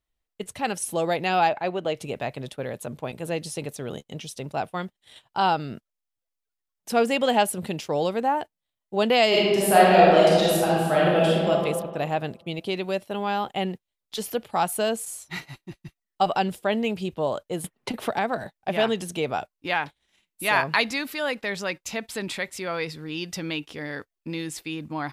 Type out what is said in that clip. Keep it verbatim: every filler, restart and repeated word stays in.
it's kind of slow right now. I, I would like to get back into Twitter at some point because I just think it's a really interesting platform. Um, so I was able to have some control over that. One day I decided I would like to just unfriend a bunch of people on Facebook that I haven't communicated with in a while. And just the process of unfriending people is took forever. I yeah. finally just gave up. Yeah. Yeah. So. I do feel like there's like tips and tricks you always read to make your news feed more